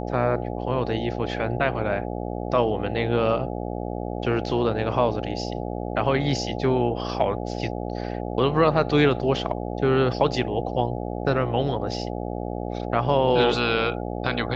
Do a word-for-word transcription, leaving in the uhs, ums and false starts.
他女朋友的衣服全带回来到我们那个就是租的那个 house 里洗，然后一洗就好几，我都不知道他堆了多少，就是好几箩筐在那猛猛的洗，然后就是他女朋